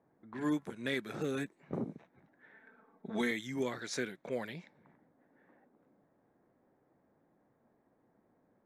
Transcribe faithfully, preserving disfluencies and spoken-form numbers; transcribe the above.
group or neighborhood where you are considered corny,